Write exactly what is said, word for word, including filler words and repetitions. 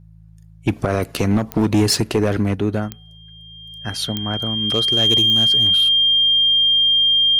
y para que no pudiese quedarme duda, asomaron dos lágrimas en su